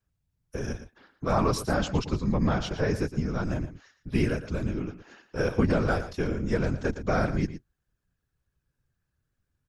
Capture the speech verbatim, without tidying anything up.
választás. Most azonban más a helyzet, nyilván nem véletlenül. Hogyan látja ön, jelentett bármit